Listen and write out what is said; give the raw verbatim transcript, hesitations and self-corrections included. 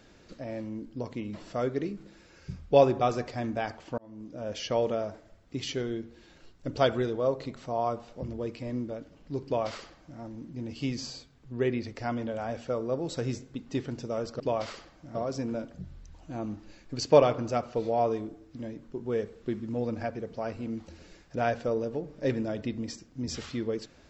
and Lockie Fogarty. Wiley Buzzer came back from a shoulder issue and played really well, kicked five on the weekend, but looked like um, you know he's ready to come in at A F L level, so he's a bit different to those guys in that um, if a spot opens up for Wiley, you know, we're, we'd be more than happy to play him at A F L level, even though he did miss miss a few weeks.